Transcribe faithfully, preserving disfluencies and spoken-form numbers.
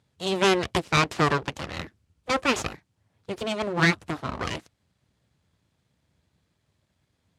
even if I total beginner. No pressure. You can even walk the whole way.